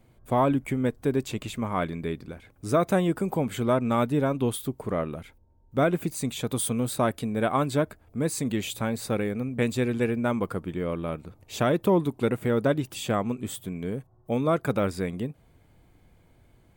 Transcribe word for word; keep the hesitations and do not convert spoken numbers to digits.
Faal hükümette de çekişme halindeydiler. Zaten yakın komşular nadiren dostluk kurarlar. Berlifitzing şatosunun sakinleri ancak Messingerstein sarayının pencerelerinden bakabiliyorlardı. Şahit oldukları feodal ihtişamın üstünlüğü onlar kadar zengin,